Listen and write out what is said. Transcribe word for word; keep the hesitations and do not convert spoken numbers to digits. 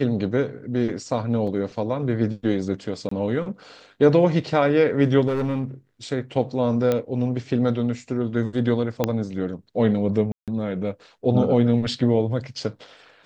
film gibi bir sahne oluyor falan, bir video izletiyor sana oyun. Ya da o hikaye videolarının şey toplandığı, onun bir filme dönüştürüldüğü videoları falan izliyorum oynamadığım oyunlarda. Onu Evet. oynamış gibi olmak için.